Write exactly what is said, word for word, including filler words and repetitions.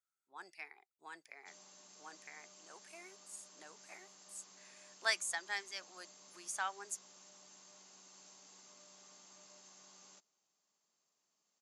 one parent, one parent, one parent, no parents, no parents. Like sometimes it would, we saw ones